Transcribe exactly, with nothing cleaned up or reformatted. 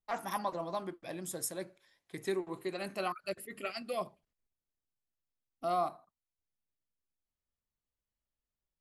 عارف محمد رمضان بيبقى ليه مسلسلات كتير وكده، انت لو عندك فكره عنده. اه.